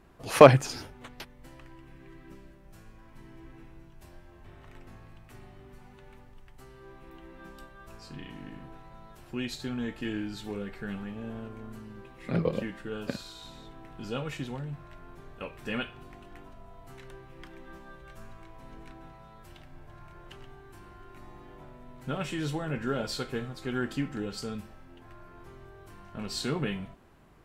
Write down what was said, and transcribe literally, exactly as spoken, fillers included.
We'll fight. Let's see. Fleece tunic is what I currently have. Oh, cute dress. Yeah. Is that what she's wearing? Oh, damn it. No, she's just wearing a dress. Okay, let's get her a cute dress then. I'm assuming